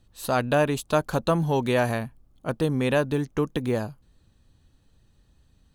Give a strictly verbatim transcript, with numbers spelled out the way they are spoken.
ਸਾਡਾ ਰਿਸ਼ਤਾ ਖ਼ਤਮ ਹੋ ਗਿਆ ਹੈ ਅਤੇ ਮੇਰਾ ਦਿਲ ਟੁੱਟ ਗਿਆ।